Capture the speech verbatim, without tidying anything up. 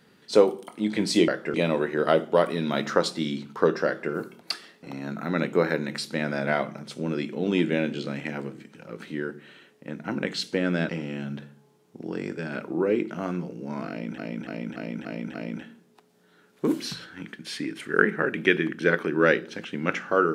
So you can see a tractor again over here. I've brought in my trusty protractor, and I'm going to go ahead and expand that out. That's one of the only advantages I have of, of here. And I'm going to expand that and lay that right on the line. Nine, nine, nine, nine, nine. Oops, you can see it's very hard to get it exactly right. It's actually much harder